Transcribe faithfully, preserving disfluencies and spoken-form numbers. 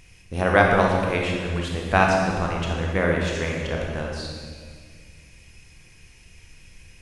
They had a rapid altercation in which they fastened upon each other very strange epithets.